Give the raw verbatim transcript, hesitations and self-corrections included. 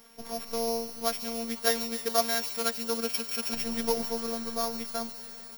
Właśnie mówi tajemny chyba miałeś wczoraj dobry szczyt, przeczuł się, bo ucho wylądowało mi tam.